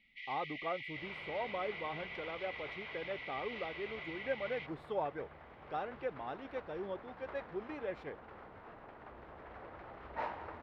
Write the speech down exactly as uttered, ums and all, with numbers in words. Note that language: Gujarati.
આ દુકાન સુધી સો માઇલ વાહન ચલાવ્યા પછી તેને તાળું લાગેલું જોઈને મને ગુસ્સો આવ્યો, કારણ કે માલિકે કહ્યું હતું કે તે ખુલ્લી રહેશે.